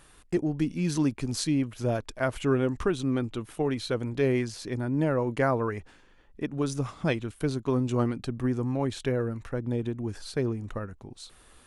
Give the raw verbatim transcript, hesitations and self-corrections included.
It will be easily conceived that, after an imprisonment of forty-seven days in a narrow gallery, it was the height of physical enjoyment to breathe a moist air impregnated with saline particles.